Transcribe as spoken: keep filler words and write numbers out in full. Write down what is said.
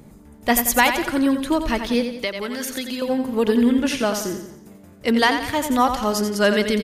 Das zweite Konjunkturpaket der Bundesregierung wurde nun beschlossen. Im Landkreis Nordhausen soll mit dem